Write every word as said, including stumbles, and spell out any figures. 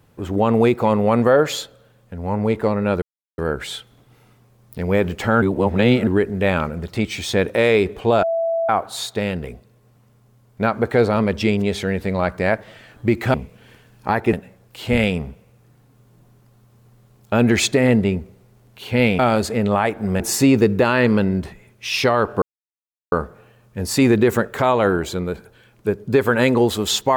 It was one week on one verse and one week on another verse. And we had to turn to what was written down. And the teacher said, A plus, outstanding. Not because I'm a genius or anything like that. Because I could, came. Understanding came. Because enlightenment. See the diamond sharper and see the different colors and the, the different angles of spark.